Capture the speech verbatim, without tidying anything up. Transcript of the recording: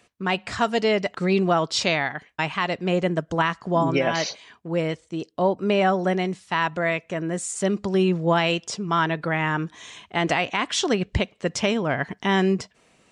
my coveted Greenwell chair. I had it made in the black walnut yes. with the oatmeal linen fabric and this simply white monogram. And I actually picked the tailor. And